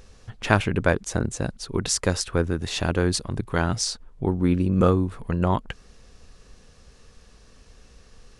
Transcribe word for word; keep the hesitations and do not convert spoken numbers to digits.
chattered about sunsets, or discussed whether the shadows on the grass were really mauve or not.